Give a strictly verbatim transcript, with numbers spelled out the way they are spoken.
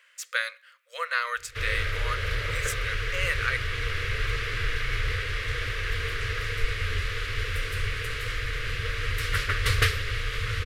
spend one hour today on listener, and I...